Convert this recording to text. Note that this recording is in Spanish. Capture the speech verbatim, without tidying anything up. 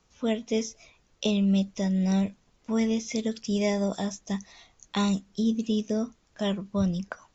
fuertes, el metanol puede ser oxidado hasta anhídrido carbónico.